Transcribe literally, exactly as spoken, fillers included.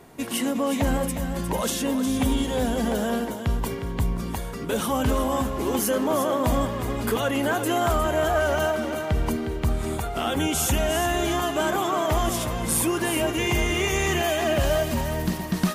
که باید باشه میره، به حال و روز ما کاری نداره، همیشه یه براش زوده یه دیره.